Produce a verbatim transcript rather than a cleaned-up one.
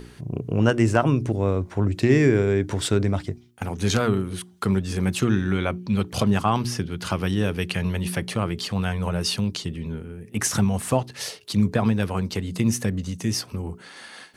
on a des armes pour, pour lutter et pour se démarquer. Alors déjà, euh, comme le disait Mathieu, le, la, notre première arme, c'est de travailler avec une manufacture avec qui on a une relation qui est d'une extrêmement forte, qui nous permet d'avoir une qualité, une stabilité sur nos,